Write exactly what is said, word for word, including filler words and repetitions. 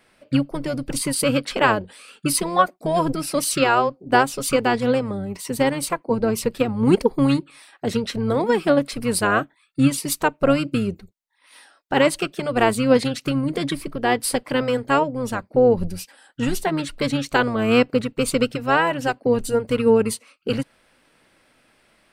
e o conteúdo precisa ser retirado. Isso é um acordo social da sociedade alemã. Eles fizeram esse acordo, ó, isso aqui é muito ruim, a gente não vai relativizar e isso está proibido. Parece que aqui no Brasil a gente tem muita dificuldade de sacramentar alguns acordos, justamente porque a gente está numa época de perceber que vários acordos anteriores, eles